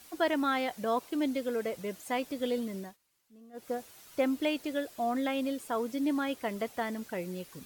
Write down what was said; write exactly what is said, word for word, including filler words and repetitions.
പരമായ ഡോക്യുമെന്റുകളുടെ വെബ്സൈറ്റുകളിൽ നിന്ന് നിങ്ങൾക്ക് ടെംപ്ലേറ്റുകൾ ഓൺലൈനിൽ സൗജന്യമായി കണ്ടെത്താനും കഴിഞ്ഞേക്കും.